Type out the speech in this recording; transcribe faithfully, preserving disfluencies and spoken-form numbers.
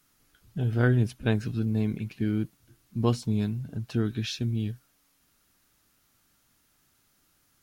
Variant spellings of the name include Bosnian and Turkish Semir.